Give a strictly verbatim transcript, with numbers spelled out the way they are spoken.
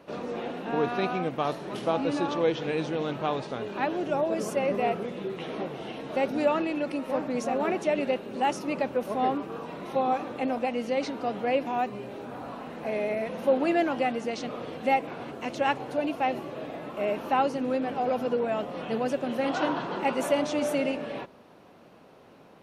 who are thinking about about the situation in Israel and Palestine? I would always say that that we're only looking for peace. I want to tell you that last week I performed for an organization called Braveheart, uh, for women organization that attract twenty-five thousand women all over the world. There was a convention at the Century City.